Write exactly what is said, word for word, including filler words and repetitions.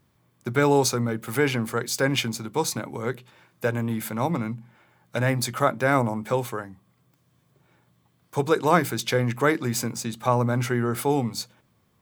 The bill also made provision for extension to the bus network, then a new phenomenon, and aimed to crack down on pilfering. Public life has changed greatly since these parliamentary reforms.